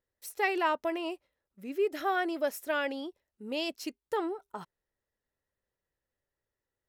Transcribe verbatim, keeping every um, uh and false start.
टेक्स्टैल्-आपणे विविधानि वस्त्राणि मे चित्तम् आह्रयन्ति।